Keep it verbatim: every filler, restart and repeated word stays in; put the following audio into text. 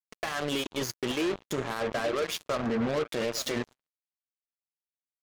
family is believed to have diverged from the more terrestrial